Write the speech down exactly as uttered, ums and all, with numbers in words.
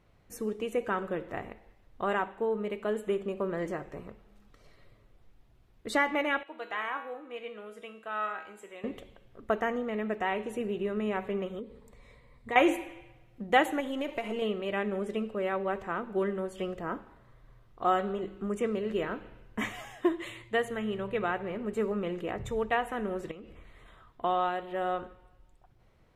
खूबसूरती से काम करता है और आपको मिरेकल्स देखने को मिल जाते हैं। शायद मैंने आपको बताया हो मेरे नोज रिंग का इंसिडेंट, पता नहीं मैंने बताया किसी वीडियो में या फिर नहीं। गाइज दस महीने पहले मेरा नोज रिंग खोया हुआ था, गोल्ड नोज रिंग था और मिल, मुझे मिल गया दस महीनों के बाद में मुझे वो मिल गया, छोटा सा नोज रिंग। और